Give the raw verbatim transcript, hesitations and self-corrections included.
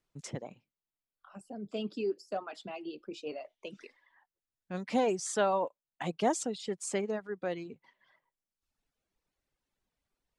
today. Awesome. Thank you so much, Maggie. Appreciate it. Thank you. Okay. So I guess I should say to everybody,